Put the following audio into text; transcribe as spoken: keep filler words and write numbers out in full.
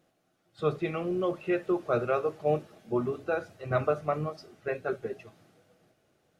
Sostiene un objeto cuadrado con volutas en ambas manos frente al pecho.